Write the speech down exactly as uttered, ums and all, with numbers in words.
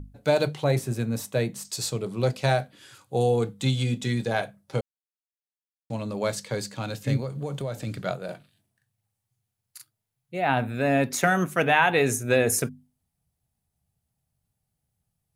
better places in the States to sort of look at, or do you do that per one on the West Coast kind of thing? What, what do I think about that? Yeah, the term for that is the